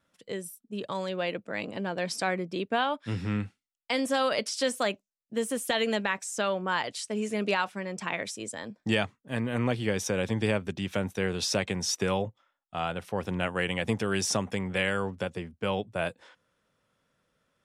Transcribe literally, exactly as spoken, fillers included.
is the only way to bring another star to Depot. Mm-hmm. And so it's just like, this is setting them back so much that he's going to be out for an entire season. Yeah. And and like you guys said, I think they have the defense there. They're second still. Uh, they're fourth in net rating. I think there is something there that they've built that